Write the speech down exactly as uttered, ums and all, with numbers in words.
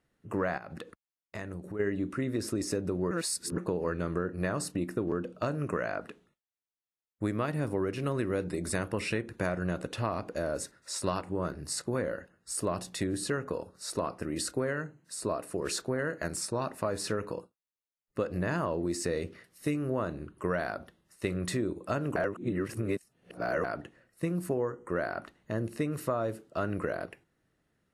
grabbed. And where you previously said the word circle or number, now speak the word ungrabbed. We might have originally read the example shape pattern at the top as slot one square, slot two circle, slot three square, slot four square, and slot five circle. But now we say thing one grabbed, thing two ungrabbed, thing four grabbed, and thing five ungrabbed.